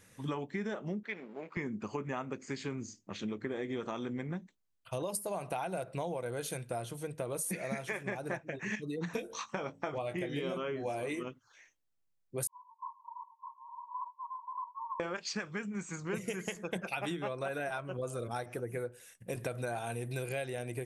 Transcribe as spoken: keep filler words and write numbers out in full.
لو كده ممكن ممكن تاخدني عندك سيشنز عشان لو كده اجي واتعلم منك. خلاص طبعا، تعالى تنور يا باشا. انت شوف انت بس، انا هشوف الميعاد اللي احنا فاضي امتى حبيبي يا وهكلمك ريس والله. وايه. بس يا باشا بزنس از بزنس. حبيبي والله، لا يا عم بهزر معاك كده كده. انت ابن يعني ابن الغالي يعني كده.